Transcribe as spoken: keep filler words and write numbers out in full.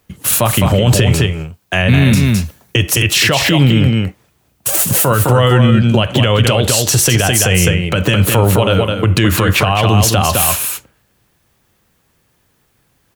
fucking, fucking haunting, haunting. and mm. it's, it's it's shocking. For a for grown, grown, like, you know, like, adults, adults to see, to that, see that scene, scene, but then, but then for, for what, it, what it would do for a child, child and stuff, and stuff